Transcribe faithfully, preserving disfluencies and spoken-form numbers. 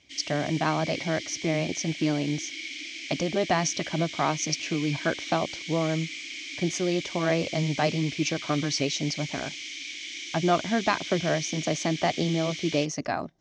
her and validate her experience and feelings. I did my best to come across as truly heartfelt, warm, conciliatory, and inviting future conversations with her. I've not heard back from her since I sent that email a few days ago,